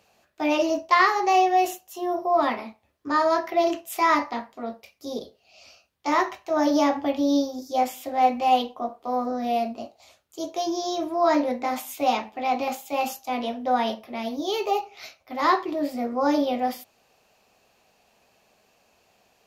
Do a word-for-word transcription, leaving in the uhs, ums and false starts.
Прилітав найвисці гори, мала крильцята прудкі. Так твоя мрія свиненько полине, тільки їй волю даси, принесе з чарівної країни краплю живої роси.